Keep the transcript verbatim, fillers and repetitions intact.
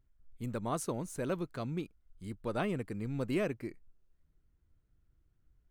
இந்த மாசம் செலவு கம்மி, இப்ப தான் எனக்கு நிம்மதியா இருக்கு.